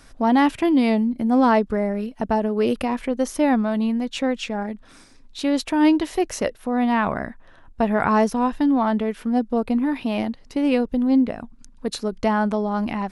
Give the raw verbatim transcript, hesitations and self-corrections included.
One afternoon in the library, about a week after the ceremony in the churchyard, she was trying to fix it for an hour, but her eyes often wandered from the book in her hand to the open window, which looked down the long avenue.